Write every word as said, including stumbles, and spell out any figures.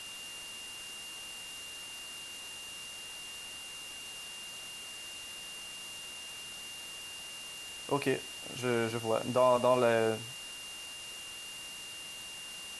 Ok, je, je vois. Dans, dans le,